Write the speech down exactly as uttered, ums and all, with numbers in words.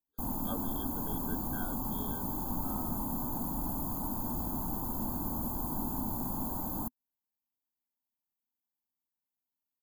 Uh, we use the matrix as is.